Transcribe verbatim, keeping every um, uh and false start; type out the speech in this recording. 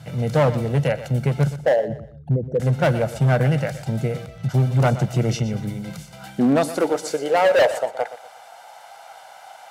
metodiche, le tecniche, per poi metterle in pratica, affinare le tecniche durante il tirocinio clinico. Il nostro corso di laurea affronta